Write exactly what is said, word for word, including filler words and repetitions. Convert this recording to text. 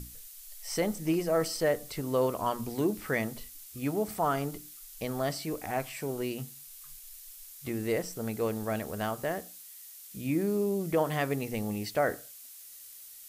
Since these are set to load on Blueprint, you will find, unless you actually do this, let me go ahead and run it without that, you don't have anything when you start.